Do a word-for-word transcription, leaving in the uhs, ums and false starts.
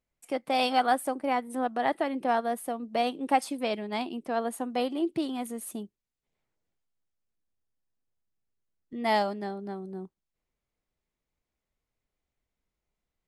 que eu tenho, elas são criadas em laboratório, então elas são bem em cativeiro, né? Então elas são bem limpinhas assim. Não, não, não, não.